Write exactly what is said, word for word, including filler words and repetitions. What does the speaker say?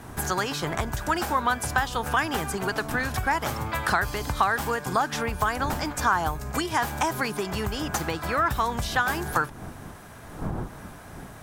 Installation and twenty-four month special financing with approved credit. Carpet, hardwood, luxury vinyl, and tile. We have everything you need to make your home shine for